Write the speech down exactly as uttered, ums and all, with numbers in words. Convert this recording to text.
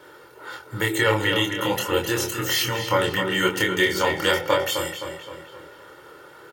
Baker milite contre la destruction par les bibliothèques d'exemplaires papier.